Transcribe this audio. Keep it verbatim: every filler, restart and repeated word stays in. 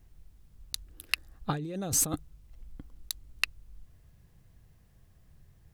Aliana sa